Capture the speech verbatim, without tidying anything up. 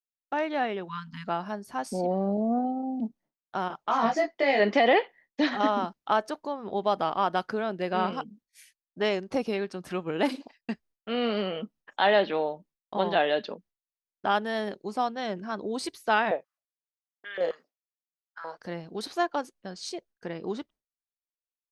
빨리 하려고 하는데 내가 한 사십, 오, 아, 아, 사십 대 은퇴를? 아, 아, 조금 오바다. 아, 나 그럼 내가 하, 응, 내 은퇴 계획을 좀 들어볼래? 응, 응. 알려줘. 먼저 어, 알려줘. 나는 우선은 한 오십 살, 응. 아, 그래. 오십 살까지, 시, 그래. 오십,